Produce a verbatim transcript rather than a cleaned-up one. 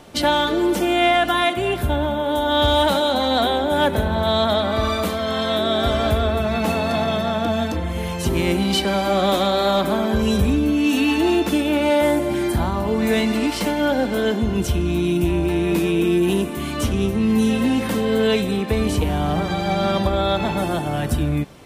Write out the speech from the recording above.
上洁白的河道，献上一片草原的深情，请你喝一杯下马酒。